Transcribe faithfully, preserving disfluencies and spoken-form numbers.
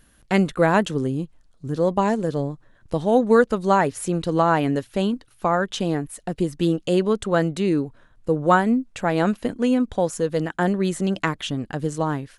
And gradually, little by little, the whole worth of life seemed to lie in the faint, far chance of his being able to undo the one triumphantly impulsive and unreasoning action of his life.